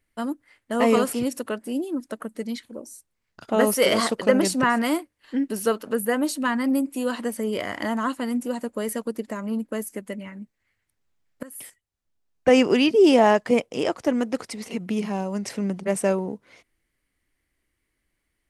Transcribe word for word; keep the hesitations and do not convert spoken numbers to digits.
فاهمة؟ لو هو ايوه خلاص ف... يني افتكرتيني ما افتكرتنيش خلاص. بس خلاص كده ه- ده شكرا مش جدا. معناه. مم. بالظبط، بس ده مش معناه ان انتي واحدة سيئة. انا أنا عارفة ان انتي واحدة كويسة وكنتي بتعامليني كويس جدا يعني. بس. طيب قوليلي يا ك... ايه اكتر مادة كنت بتحبيها وانت في المدرسة و...